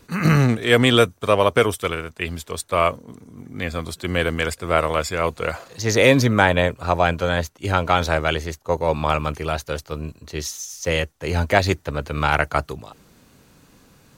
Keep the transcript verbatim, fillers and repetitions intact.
Ja millä tavalla perustelet, että ihmiset ostaa niin sanotusti meidän mielestä vääränlaisia autoja? Siis ensimmäinen havainto näistä ihan kansainvälisistä koko maailman tilastoista on siis se, että ihan käsittämätön määrä katumaa.